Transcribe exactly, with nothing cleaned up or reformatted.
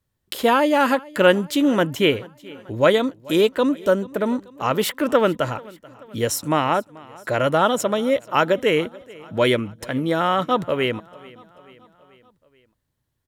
ख्यायाः crunching मध्ये वयम् एकं तन्त्रम् आविष्कृतवन्तः यस्मात् करदानसमये आगते वयं धन्याः भवेम।